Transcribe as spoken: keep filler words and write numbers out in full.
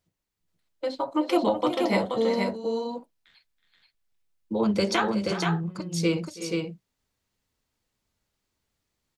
그래서 그렇게 그래서 먹어도 그렇게 먹어도 되고, 되고, 뭐 근데 뭐 근데 짱? 짱? 그치, 그치. 그치.